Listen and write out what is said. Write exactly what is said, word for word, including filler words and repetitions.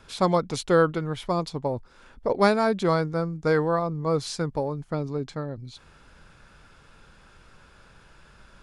somewhat disturbed and responsible, but when I joined them, they were on most simple and friendly terms.